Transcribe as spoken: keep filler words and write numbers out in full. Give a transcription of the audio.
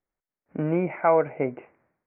Ní hamhairfidh.